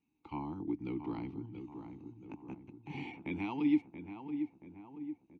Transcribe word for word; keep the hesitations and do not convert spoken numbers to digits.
Car with no driver, no driver, no driver. And how will you? And how will you? And how will you? And